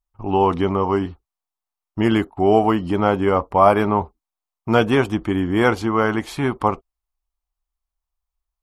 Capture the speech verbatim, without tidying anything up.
Логиновой, Меликовой, Геннадию Опарину, Надежде Переверзевой, Алексею Порт...